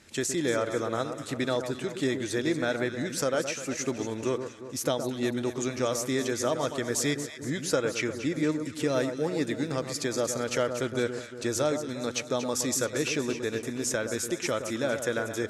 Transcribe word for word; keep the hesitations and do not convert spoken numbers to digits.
Çesiyle yargılanan iki bin altı Türkiye güzeli Merve Büyüksaraç suçlu bulundu. İstanbul yirmi dokuzuncu Asliye Ceza Mahkemesi Büyüksaraç'ı bir yıl iki ay on yedi gün hapis cezasına çarptırdı. Ceza hükmünün açıklanması ise beş yıllık denetimli serbestlik şartıyla ertelendi.